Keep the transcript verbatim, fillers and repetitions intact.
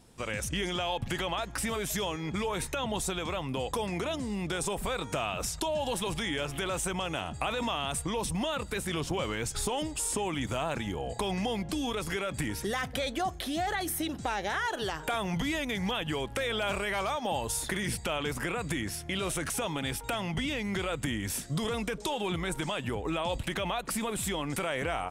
Y en la Óptica Máxima Visión lo estamos celebrando con grandes ofertas todos los días de la semana. Además, los martes y los jueves son solidarios, con monturas gratis. La que yo quiera y sin pagarla. También en mayo te la regalamos. Cristales gratis y los exámenes también gratis. Durante todo el mes de mayo, la Óptica Máxima Visión traerá